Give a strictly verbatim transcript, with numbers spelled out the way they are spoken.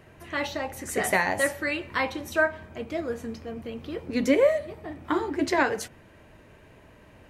Hashtag success. success. They're free. iTunes Store. I did listen to them. Thank you. You did? Yeah. Oh, good job. It's